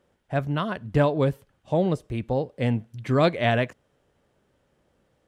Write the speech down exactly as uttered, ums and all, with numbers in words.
have not dealt with homeless people and drug addicts